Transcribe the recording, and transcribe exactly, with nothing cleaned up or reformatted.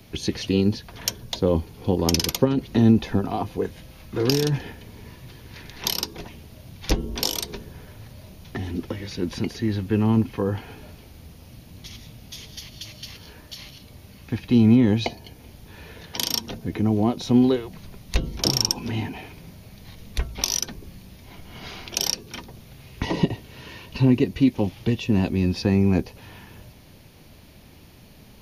sixteens. So hold on to the front and turn off with the rear. And like I said, since these have been on for fifteen years, they're gonna want some lube. Oh man. I get people bitching at me and saying that